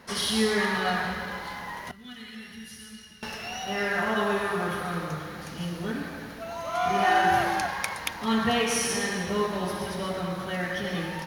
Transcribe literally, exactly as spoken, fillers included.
this year, and uh, I want to introduce them. They're all the way over from England. We have on bass and vocals, please welcome Claire Kinney.